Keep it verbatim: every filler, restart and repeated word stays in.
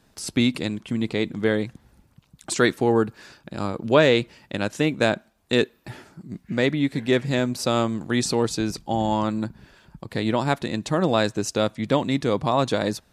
speak and communicate in a very straightforward uh, way. And I think that it maybe you could give him some resources on, okay, you don't have to internalize this stuff. You don't need to apologize,